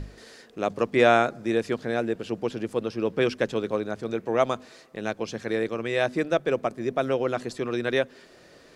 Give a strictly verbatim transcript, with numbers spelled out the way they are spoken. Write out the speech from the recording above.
La propia Dirección General de Presupuestos y Fondos Europeos, que ha hecho de coordinación del programa en la Consejería de Economía y Hacienda, pero participan luego en la gestión ordinaria